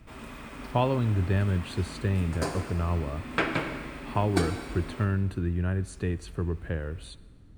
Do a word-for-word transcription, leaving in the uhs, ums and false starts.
Following the damage sustained at Okinawa, "Haworth" returned to the United States for repairs.